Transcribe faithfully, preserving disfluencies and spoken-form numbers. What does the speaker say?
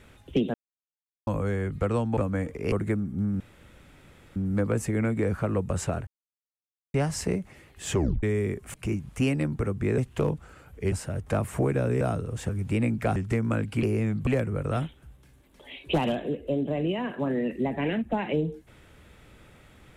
Sí. No, eh, perdón, eh, porque mm, me parece que no hay que dejarlo pasar. Se hace sobre que tienen propiedad, esto está fuera de edad, o sea que tienen el tema alquiler emplear, ¿verdad? Claro, en realidad, bueno, la canasta es